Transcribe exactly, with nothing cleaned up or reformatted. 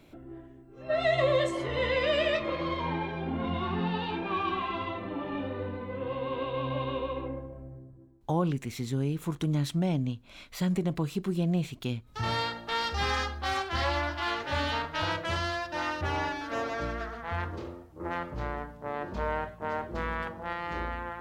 Όλη της η ζωή φουρτουνιασμένη, σαν την εποχή που γεννήθηκε.